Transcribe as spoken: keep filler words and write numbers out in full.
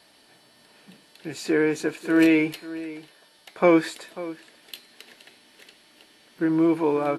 a series of three post removal of